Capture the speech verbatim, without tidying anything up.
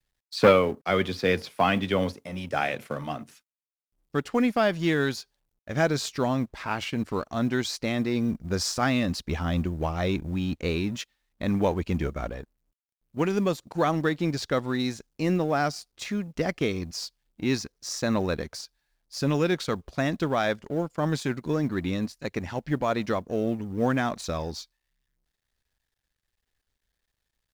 So I would just say it's fine to do almost any diet for a month. For twenty-five years, I've had a strong passion for understanding the science behind why we age and what we can do about it. One of the most groundbreaking discoveries in the last two decades is senolytics. Senolytics are plant-derived or pharmaceutical ingredients that can help your body drop old, worn-out cells